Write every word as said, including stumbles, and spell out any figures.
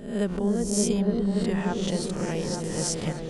The bullet seemed to have just grazed his skin.